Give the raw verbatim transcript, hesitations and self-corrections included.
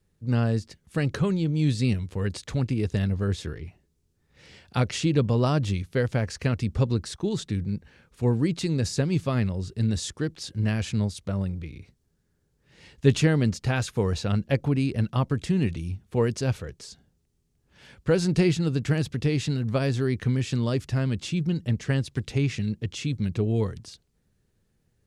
recognized Franconia Museum for its twentieth anniversary. Akshita Balaji, Fairfax County Public School student, for reaching the semifinals in the Scripps National Spelling Bee. The Chairman's Task Force on Equity and Opportunity for its efforts. Presentation of the Transportation Advisory Commission Lifetime Achievement and Transportation Achievement Awards.